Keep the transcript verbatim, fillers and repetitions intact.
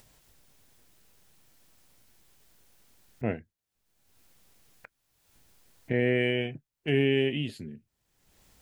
はい。えー、えー、いいですね。